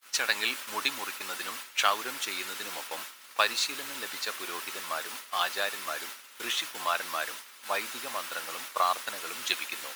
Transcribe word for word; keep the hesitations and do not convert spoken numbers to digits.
ചടങ്ങിൽ മുടി മുറിക്കുന്നതിനും ക്ഷൗരം ചെയ്യുന്നതിനുമൊപ്പം പരിശീലനം ലഭിച്ച പുരോഹിതന്മാരും ആചാര്യന്മാരും ഋഷികുമാരന്മാരും വൈദിക മന്ത്രങ്ങളും പ്രാർത്ഥനകളും ജപിക്കുന്നു.